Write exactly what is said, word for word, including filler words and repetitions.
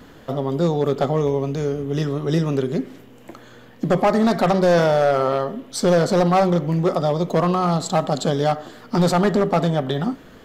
அங்கே வந்து ஒரு தகவல் வந்து வெளியில் வெளியில் வந்திருக்கு. இப்போ பார்த்தீங்கன்னா கடந்த சில சில மாதங்களுக்கு முன்பு, அதாவது கொரோனா ஸ்டார்ட் ஆச்சா இல்லையா, அந்த சமயத்தில் பார்த்தீங்க அப்படின்னா